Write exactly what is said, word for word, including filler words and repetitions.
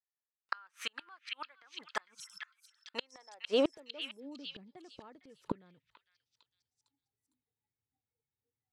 ఆ సినిమా చూడటం దంచి నిన్న నా జీవితంలో మూడు గంటలు పాడు చేసుకున్నాను.